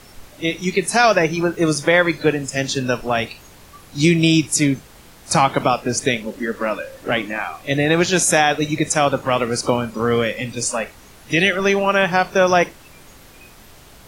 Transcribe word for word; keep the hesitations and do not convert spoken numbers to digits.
it, you could tell that he was. It was very good intention of like, you need to talk about this thing with your brother right now. And then it was just sad that like, you could tell the brother was going through it and just like didn't really want to have to like